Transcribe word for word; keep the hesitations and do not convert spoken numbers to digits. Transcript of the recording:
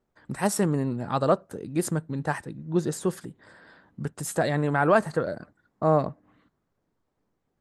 بتحسن من عضلات جسمك من تحت الجزء السفلي. بتست يعني مع الوقت هتبقى. اه.